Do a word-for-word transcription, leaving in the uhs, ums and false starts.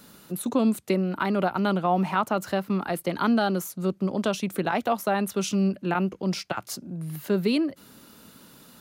in Zukunft den einen oder anderen Raum härter treffen als den anderen. Es wird ein Unterschied vielleicht auch sein zwischen Land und Stadt. Für wen